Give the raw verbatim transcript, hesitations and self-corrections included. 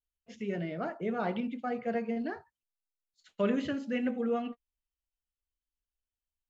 කියන ඒවා ඒවා අයිඩෙන්ටිෆයි කරගෙන සොලියුෂන්ස් දෙන්න පුළුවන්